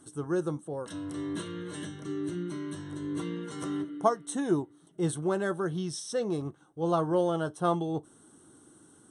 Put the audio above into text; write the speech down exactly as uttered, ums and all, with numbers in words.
It's the rhythm for. Part two is whenever he's singing, Will I Roll in a Tumble.